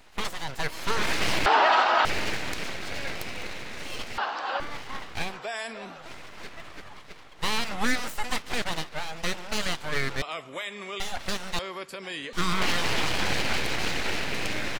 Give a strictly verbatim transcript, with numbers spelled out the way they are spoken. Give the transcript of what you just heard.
And then, then where's the cabinet and the military of when will you hand over to me?